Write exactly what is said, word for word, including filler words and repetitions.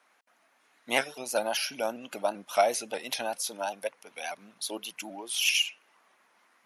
Mehrere seiner Schülern gewannen Preise bei internationalen Wettbewerben, so die Duos Sch.